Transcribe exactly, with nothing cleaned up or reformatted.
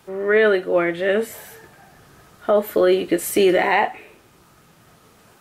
Really gorgeous. Hopefully you can see that.